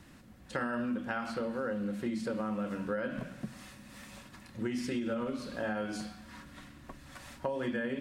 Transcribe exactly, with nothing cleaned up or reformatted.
term, the Passover and the Feast of Unleavened Bread. We see those as holy days